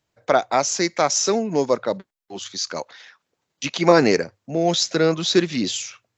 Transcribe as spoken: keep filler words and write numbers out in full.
para aceitação do novo arcabouço fiscal. De que maneira? Mostrando o serviço.